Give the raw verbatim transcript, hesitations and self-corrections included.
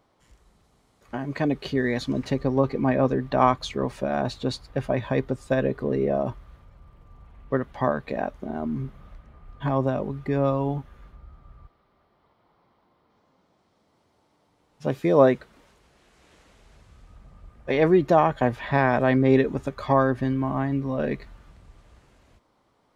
I'm kind of curious. I'm going to take a look at my other docks real fast, just if I hypothetically uh, were to park at them, how that would go. Because I feel like every dock I've had, I made it with a carve in mind. Like,